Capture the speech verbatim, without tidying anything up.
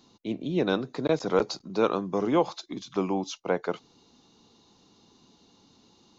Ynienen knetteret der in berjocht út de lûdsprekker.